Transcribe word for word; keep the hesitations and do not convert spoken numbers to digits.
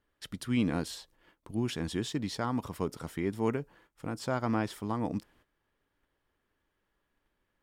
It's Between Us. Broers en zussen die samen gefotografeerd worden vanuit Sarah Mai's verlangen om